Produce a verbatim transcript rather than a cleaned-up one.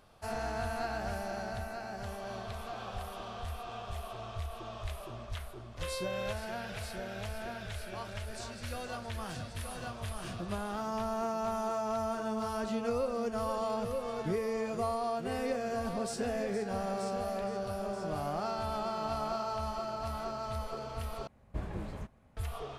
چیزی یادم اومد من مجنونم دیوانه حسینم